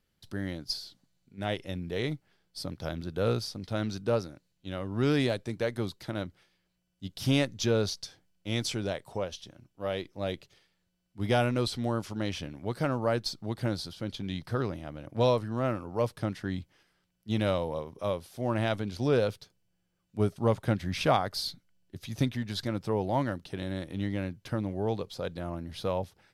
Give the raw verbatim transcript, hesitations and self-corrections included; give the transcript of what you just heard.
experience night and day. Sometimes it does, sometimes it doesn't. You know, really, I think that goes kind of, you can't just answer that question, right? Like, we got to know some more information. What kind of rides, what kind of suspension do you currently have in it? Well, if you're running a rough country, you know, a, a four and a half inch lift with rough country shocks, if you think you're just going to throw a long arm kit in it and you're going to turn the world upside down on yourself,